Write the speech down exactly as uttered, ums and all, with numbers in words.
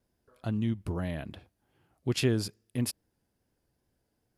a new brand, which is in-